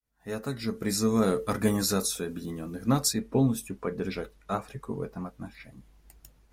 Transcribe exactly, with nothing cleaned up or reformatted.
Я также призываю Организацию Объединенных Наций полностью поддержать Африку в этом отношении.